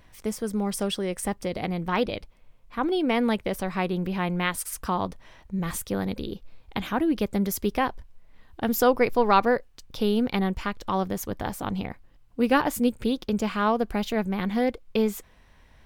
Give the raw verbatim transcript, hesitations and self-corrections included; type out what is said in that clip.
if this was more socially accepted and invited? How many men like this are hiding behind masks called masculinity? And how do we get them to speak up? I'm so grateful Robert came and unpacked all of this with us on here. We got a sneak peek into how the pressure of manhood is